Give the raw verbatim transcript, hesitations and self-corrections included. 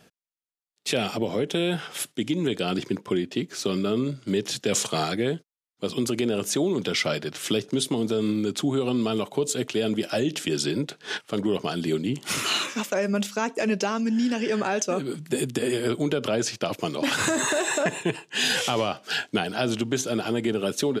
Tja, aber heute beginnen wir gar nicht mit Politik, sondern mit der Frage, was unsere Generation unterscheidet. Vielleicht müssen wir unseren Zuhörern mal noch kurz erklären, wie alt wir sind. Fang du doch mal an, Leonie. Raphael, man fragt eine Dame nie nach ihrem Alter. Der, der, unter dreißig darf man noch. Aber nein, also du bist eine andere Generation.